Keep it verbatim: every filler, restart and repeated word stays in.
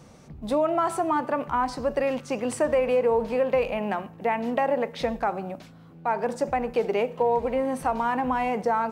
June മാസം മാത്രം ആശുപത്രിയിൽ ചികിത്സ തേടിയ രോഗികളുടെ എണ്ണം രണ്ടര ലക്ഷം കവിഞ്ഞു. പകർച്ചപ്പനിക്കെതിരെ കോവിഡിന് സമാനമായ ജാഗ്രത